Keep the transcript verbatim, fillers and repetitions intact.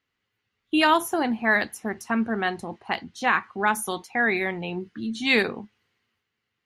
He also inherits her temperamental pet Jack Russell Terrier named Bijou.